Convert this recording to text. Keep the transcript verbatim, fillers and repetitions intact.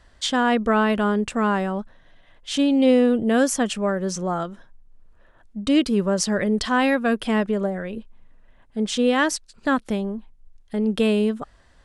shy bride on trial, she knew no such word as love. Duty was her entire vocabulary, and she asked nothing and gave